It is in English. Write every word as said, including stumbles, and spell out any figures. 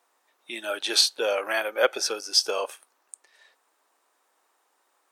you know, just uh, random episodes of stuff.